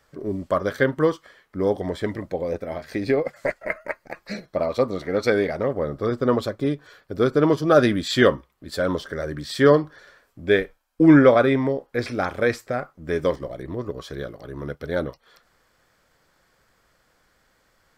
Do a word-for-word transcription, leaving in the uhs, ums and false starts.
un par de ejemplos, luego como siempre un poco de trabajillo para vosotros, que no se diga, ¿no? Bueno, entonces tenemos aquí, entonces tenemos una división, y sabemos que la división de un logaritmo es la resta de dos logaritmos, luego sería el logaritmo neperiano